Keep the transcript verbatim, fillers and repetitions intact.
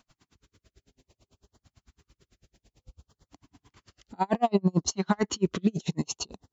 Оральный психотип личности.